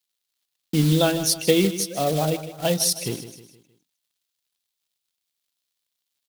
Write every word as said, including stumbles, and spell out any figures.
Inline skates are like ice skating.